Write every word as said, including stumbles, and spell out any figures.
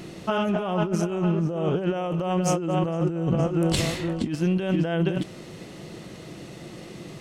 Sen kapısında öyle adam sızladı. Yüzünden derdi